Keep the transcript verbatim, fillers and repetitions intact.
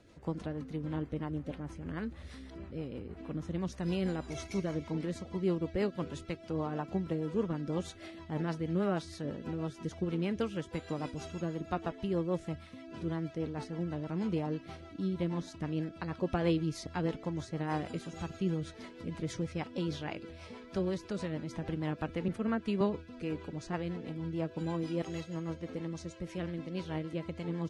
contra del Tribunal Penal Internacional. Eh, conoceremos también la postura del Congreso Judío Europeo con respecto a la cumbre de Durban dos, además de nuevas, eh, nuevos descubrimientos respecto a la postura del Papa Pío doce durante la Segunda Guerra Mundial. Y iremos también a la Copa Davis a ver cómo serán esos partidos entre Suecia e Israel. Todo esto será en esta primera parte del informativo, que, como saben, en un día como hoy, viernes, no nos detenemos especialmente en Israel, ya que tenemos